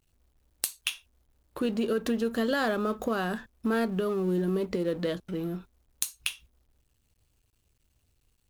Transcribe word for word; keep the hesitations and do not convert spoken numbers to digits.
Kwidi otuco kalara makwar ma dong owilo me tedo dek ringo.